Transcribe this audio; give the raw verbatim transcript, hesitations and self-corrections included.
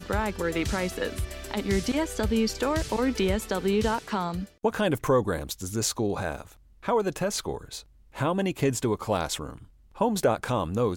brag-worthy prices at your D S W store or D S W dot com. What kind of programs does this school have? How are the test scores? How many kids do a classroom? Homes dot com knows